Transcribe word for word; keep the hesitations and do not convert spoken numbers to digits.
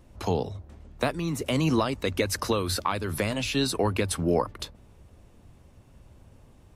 Pull. That means any light that gets close either vanishes or gets warped.